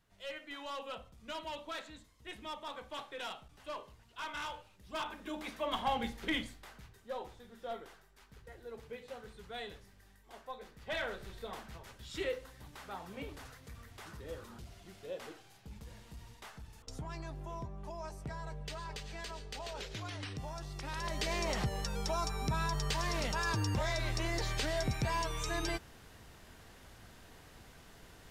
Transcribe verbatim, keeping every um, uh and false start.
Interview over. No more questions. This motherfucker fucked it up. So, I'm out. Dropping dookies for my homies. Peace. Yo, Secret Service. Put that little bitch under surveillance. Motherfucker's a terrorist or something. Oh, shit. About me. You dead, man. You dead, bitch. Swinging full course, got a Glock and a Porsche. Porsche Cayenne, fuck my friend. My bread is dripped out, send me.